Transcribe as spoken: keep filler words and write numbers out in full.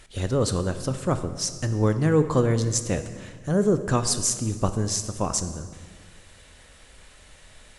You had also left off ruffles and wore narrow collars instead, and little cuffs with sleeve buttons to fasten them.